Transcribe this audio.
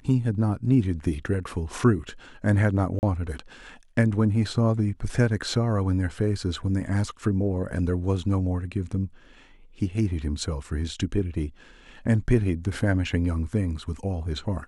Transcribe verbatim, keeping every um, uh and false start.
He had not needed the dreadful fruit, and had not wanted it. And when he saw the pathetic sorrow in their faces when they asked for more and there was no more to give them, he hated himself for his stupidity, and pitied the famishing young things with all his heart.